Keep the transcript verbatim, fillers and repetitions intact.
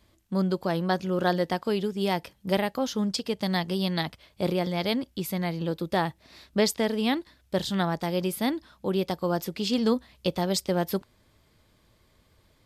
Munduko hainbat lurraldetako irudiak, gerrako suntxiketena gehienak herrialdearen izenari lotuta. Beste erdian, persona bat ageri zen, horietako batzuk isildu eta beste batzuk